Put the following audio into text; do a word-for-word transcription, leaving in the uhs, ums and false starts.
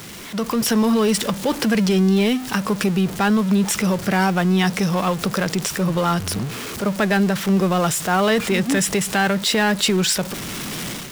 Dokonca mohlo ísť o potvrdenie ako keby panovníckeho práva nejakého autokratického vládcu. Propaganda fungovala stále, tie, cez tie stáročia, či už sa